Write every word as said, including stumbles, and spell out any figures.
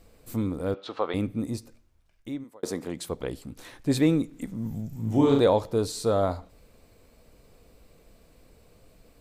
äh, zu verwenden, ist ebenfalls ein Kriegsverbrechen. Deswegen wurde auch das äh,